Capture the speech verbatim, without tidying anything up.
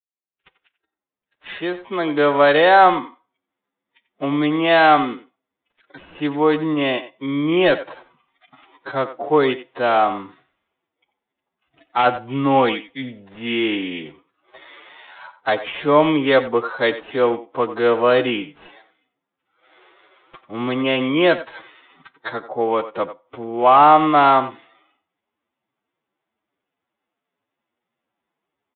Честно говоря, у меня сегодня нет какой-то одной идеи, о чем я бы хотел поговорить. У меня нет какого-то плана